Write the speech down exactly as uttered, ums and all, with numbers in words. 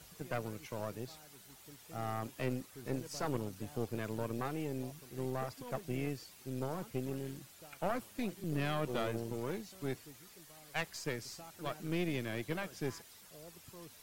that they want to try this. Um, and, and someone will be forking out a lot of money, and it'll last a couple of years, in my opinion. And I think nowadays, boys, with access, like media now, you can access